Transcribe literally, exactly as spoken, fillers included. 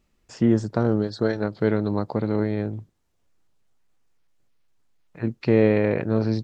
Sí, ese también me suena, pero no me acuerdo bien. El que, no sé si